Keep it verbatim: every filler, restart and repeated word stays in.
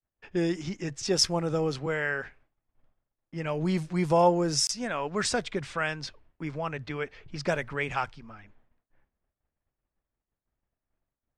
it's just one of those where, you know, we've we've always, you know, we're such good friends. We want to do it. He's got a great hockey mind.